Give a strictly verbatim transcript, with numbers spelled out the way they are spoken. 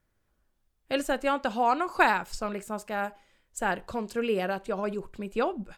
Eller så att jag inte har någon chef som liksom ska så här, kontrollera att jag har gjort mitt jobb.